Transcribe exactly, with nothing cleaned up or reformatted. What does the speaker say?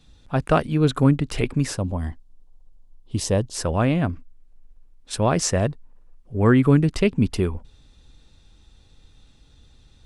"I thought you was going to take me somewhere." He said, "So I am." So I said, "Where are you going to take me to?"